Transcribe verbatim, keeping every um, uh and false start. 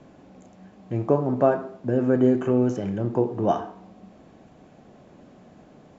Lengkong Empat Belvedere Close and Lengkok Dua